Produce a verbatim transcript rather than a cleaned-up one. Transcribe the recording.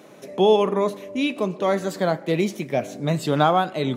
porros y con todas estas características. Mencionaban el